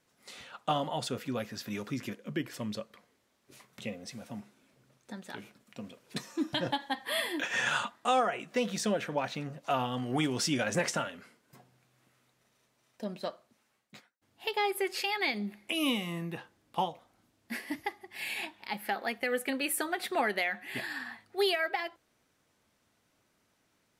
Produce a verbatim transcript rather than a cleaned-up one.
Um, also, if you like this video, please give it a big thumbs up. Can't even see my thumb. Thumbs up. Good. Thumbs up. All right. Thank you so much for watching. Um, we will see you guys next time. Thumbs up. Hey guys, it's Shannon. And Paul. I felt like there was going to be so much more there. Yeah. We are back.